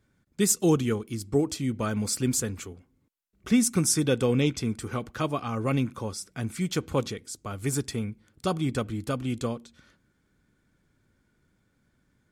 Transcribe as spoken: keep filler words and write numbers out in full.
This audio is brought to you by Muslim Central. Please consider donating to help cover our running costs and future projects by visiting w w w dot